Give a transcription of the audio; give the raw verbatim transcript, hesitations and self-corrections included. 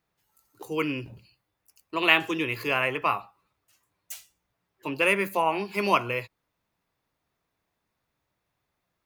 คุณ โรงแรมคุณอยู่ในเครืออะไรหรือเปล่า? ผมจะได้ไปฟ้องให้หมดเลย